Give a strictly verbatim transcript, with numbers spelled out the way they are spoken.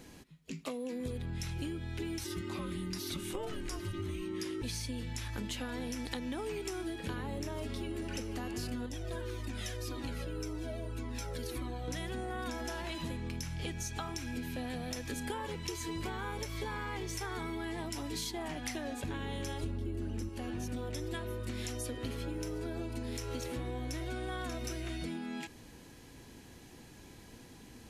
Oh, would you be so kind as to fall in love with me? You see, I'm trying. I know you know that I like you, but that's not enough. So if you will, just fall in love. I think it's only fair. There's gotta be some butterflies somewhere I wanna share. Cause I like you, but that's not enough. So if you will, just fall in love with me.